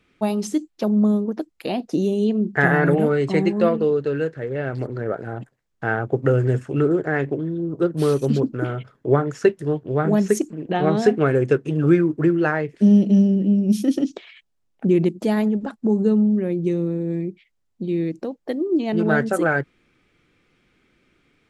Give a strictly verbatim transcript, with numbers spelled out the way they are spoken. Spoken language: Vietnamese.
Quang xích trong mơ của tất cả chị em, À, à đúng trời đất rồi, trên TikTok ơi. tôi tôi lướt thấy à, mọi người bảo là à, cuộc đời người phụ nữ ai cũng ước mơ có một à, quang xích đúng không? Quang Quang xích xích quang đó. xích ngoài đời thực, in real real life. Ừ, ừ, ừ. Vừa đẹp trai như Bắc Bo Gum, rồi vừa vừa tốt tính như anh Nhưng mà Quang chắc xích. là